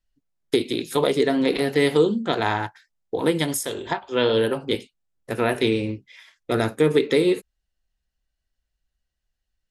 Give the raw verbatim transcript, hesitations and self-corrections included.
chị chị có vẻ chị đang nghĩ theo hướng gọi là quản lý nhân sự hát rờ rồi đúng không chị? Thật ra thì gọi là cái vị trí